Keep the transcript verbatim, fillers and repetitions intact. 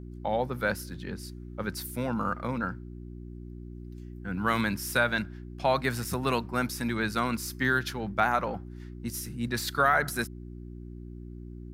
all the vestiges of its former owner. In Romans seven, Paul gives us a little glimpse into his own spiritual battle. He, he describes this